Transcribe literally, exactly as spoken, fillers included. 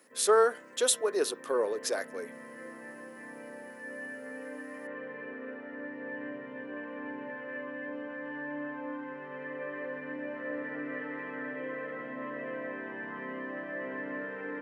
Sir, just what is a pearl exactly?